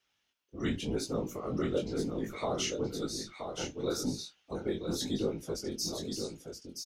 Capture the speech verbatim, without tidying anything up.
The region is known for unrelentingly harsh winters and pleasant, albeit mosquito-infested summers.